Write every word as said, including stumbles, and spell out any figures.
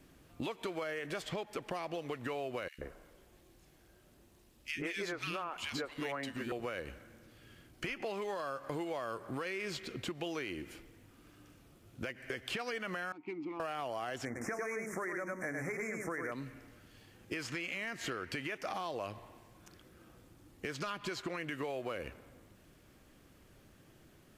looked away and just hoped the problem would go away. It, it is, is not just going to go away. People who are, who are raised to believe that, that killing Americans and our allies and killing freedom and hating freedom is the answer to get to Allah is not just going to go away.